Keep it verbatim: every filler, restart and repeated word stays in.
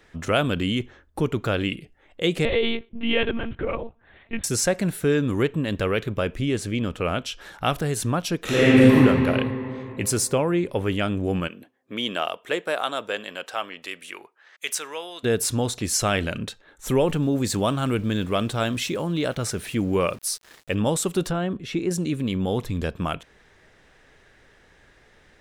dramedy Kotokali, aka The Adamant Girl. It's the second film written and directed by P S Vinograd after his much acclaimed Kulangal. It's a story of a young woman, Mina, played by Anna Ben in her Tamil debut. It's a role that's mostly silent. Throughout the movie's one hundred minute runtime, she only utters a few words, and most of the time she isn't even emoting that much.